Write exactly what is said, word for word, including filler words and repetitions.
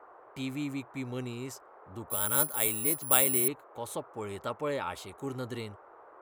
TV विकपी मनीस दुकानांत आयिल्लेच बायलेक कसो पळयता पळय आशेकूर नदरेन.